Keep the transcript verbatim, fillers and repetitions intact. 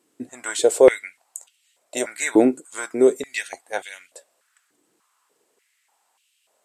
hindurch erfolgen. Die Umgebung wird nur indirekt erwärmt.